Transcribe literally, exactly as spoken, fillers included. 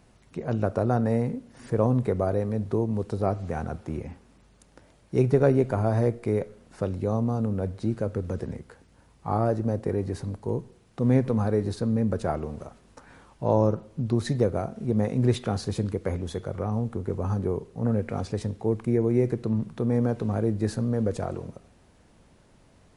कि अल्लाह ताला ने फ़िरौन के बारे में दो मुतज़ाद बयानात दिए। एक जगह ये कहा है कि फ़ल्यौमा नुनज्जीका बिबदनिक, आज मैं तेरे जिस्म को तुम्हें तुम्हारे जिस्म में बचा लूँगा। और दूसरी जगह, ये मैं इंग्लिश ट्रांसलेशन के पहलू से कर रहा हूँ क्योंकि वहाँ जो उन्होंने ट्रांसलेशन कोट की है वो ये कि तुम तुम्हें मैं तुम्हारे जिस्म में बचा लूँगा।